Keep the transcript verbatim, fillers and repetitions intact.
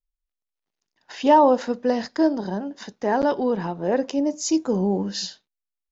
Fjouwer ferpleechkundigen fertelle oer har wurk yn it sikehûs.